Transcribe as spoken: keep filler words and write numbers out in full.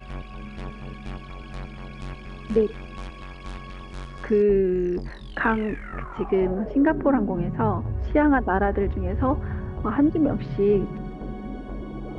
네. 그 강 지금 싱가포르 항공에서 시향한 나라들 중에서 어 한두 명씩